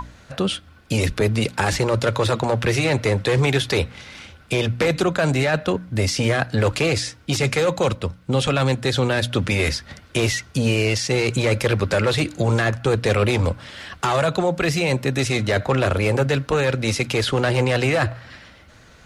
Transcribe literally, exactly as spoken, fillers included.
y después de, hacen otra cosa como presidente. Entonces, mire usted, el Petro candidato decía lo que es y se quedó corto. No solamente es una estupidez, es y es eh, y hay que reputarlo así, un acto de terrorismo. Ahora como presidente, es decir, ya con las riendas del poder, dice que es una genialidad.